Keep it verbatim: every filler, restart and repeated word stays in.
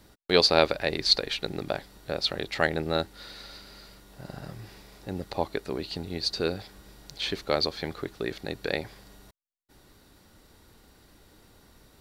We also have a station in the back, uh, sorry, a train in the um, in the pocket that we can use to shift guys off him quickly if need be.